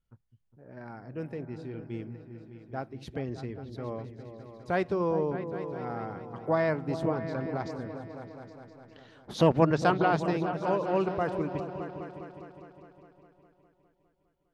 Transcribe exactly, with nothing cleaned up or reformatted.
Uh, I don't think this will be that expensive. So try to uh, acquire this one, sandblaster. So for the sandblasting, all, all the parts will be